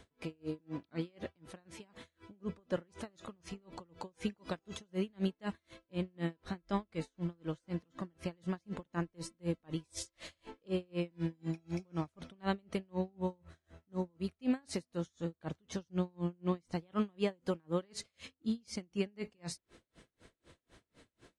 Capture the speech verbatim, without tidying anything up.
que ayer en Francia un grupo terrorista desconocido colocó cinco cartuchos de dinamita en eh, Printemps, que es uno de los centros comerciales más importantes de París. Eh, bueno, afortunadamente no hubo, no hubo víctimas, estos eh, cartuchos no, no estallaron, no había detonadores y se entiende que hasta